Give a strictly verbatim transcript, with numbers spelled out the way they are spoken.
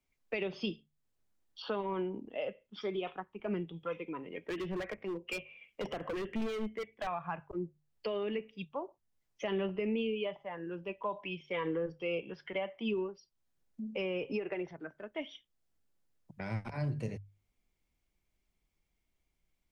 pero sí, son eh, sería prácticamente un project manager, pero yo soy la que tengo que estar con el cliente, trabajar con todo el equipo, sean los de media, sean los de copy, sean los de los creativos, eh, y organizar la estrategia. Ah, interesante.